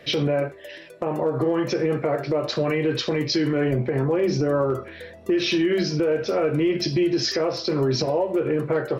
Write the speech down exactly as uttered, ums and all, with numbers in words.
that um, are going to impact about twenty to twenty-two million families. There are issues that uh, need to be discussed and resolved that impact